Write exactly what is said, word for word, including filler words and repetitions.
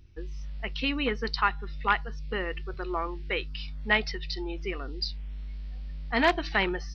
A kiwi is a type of flightless bird with a long beak, native to New Zealand. Another famous